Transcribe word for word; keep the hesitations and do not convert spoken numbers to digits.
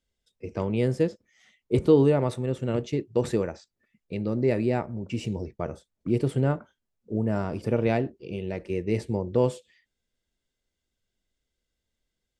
estadounidenses. Esto dura más o menos una noche, doce horas, en donde había muchísimos disparos. Y esto es una, una historia real en la que Desmond dos